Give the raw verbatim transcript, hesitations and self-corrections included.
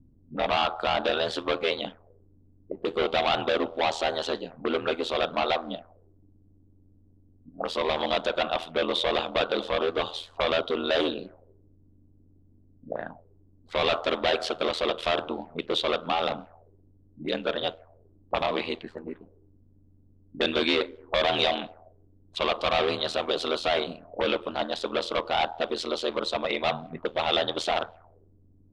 neraka, dan lain sebagainya. Itu keutamaan baru puasanya saja, belum lagi sholat malamnya. Rasulullah mengatakan afdalus sholah ba'dal faridah sholatul lail. Ya. Sholat terbaik setelah sholat fardu itu sholat malam, di antaranya tarawih itu sendiri. Dan bagi orang yang sholat tarawihnya sampai selesai, walaupun hanya sebelas rakaat tapi selesai bersama imam, itu pahalanya besar.